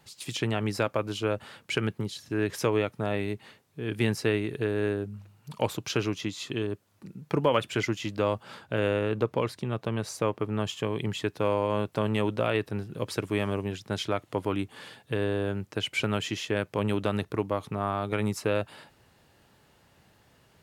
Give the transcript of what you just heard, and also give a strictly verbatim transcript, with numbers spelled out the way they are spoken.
z ćwiczeniami Zapad, że przemytnicy chcą jak najwięcej osób przerzucić, próbować przerzucić do, do Polski, natomiast z całą pewnością im się to, to nie udaje. Ten, obserwujemy również, że ten szlak powoli też przenosi się po nieudanych próbach na granicę